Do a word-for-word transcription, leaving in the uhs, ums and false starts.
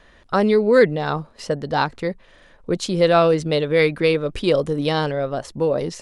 "On your word, now," said the doctor, which he had always made a very grave appeal to the honor of us boys.